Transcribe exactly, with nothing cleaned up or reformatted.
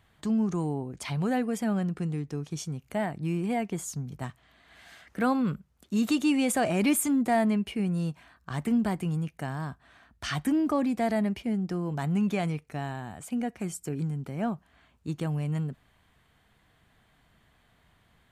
뚱으로 잘못 알고 사용하는 분들도 계시니까 유의해야겠습니다. 그럼 이기기 위해서 애를 쓴다는 표현이 아등바등이니까 바등거리다라는 표현도 맞는 게 아닐까 생각할 수도 있는데요. 이 경우에는